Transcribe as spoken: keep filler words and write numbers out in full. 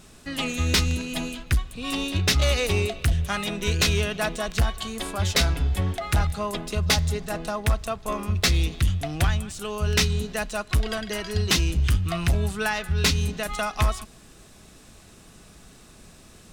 And in the ear that a Jackie fashion. Knock out your body that a water pumpy. Wine slowly that a cool and deadly. Move lively that a awesome.